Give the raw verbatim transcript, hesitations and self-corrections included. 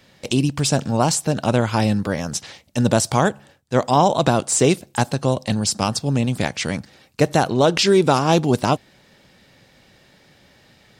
eighty percent less than other high-end brands. And the best part? They're all about safe, ethical, and responsible manufacturing. Get that luxury vibe without...